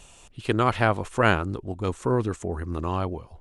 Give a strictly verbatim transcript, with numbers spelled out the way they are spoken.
He cannot have a friend that will go further for him than I will.